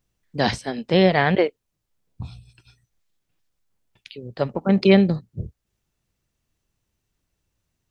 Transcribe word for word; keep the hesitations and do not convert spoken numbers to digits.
Bastante grande. Yo tampoco entiendo.